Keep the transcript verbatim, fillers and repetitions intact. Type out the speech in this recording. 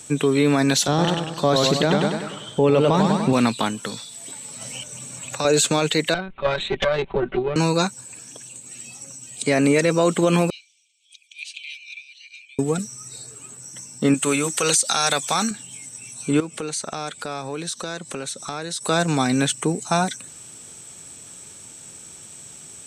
into v minus r cos theta whole upon one upon two. For small theta cos theta equal to one होगा या near about one होगा, one into you plus are upon you plus are का whole square plus are square minus two are